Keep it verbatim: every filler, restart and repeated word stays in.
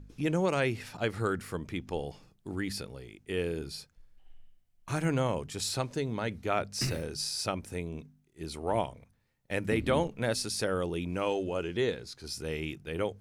You know what I, I've heard from people recently is, I don't know, just something my gut says something is wrong. And they mm-hmm. don't necessarily know what it is because they, they don't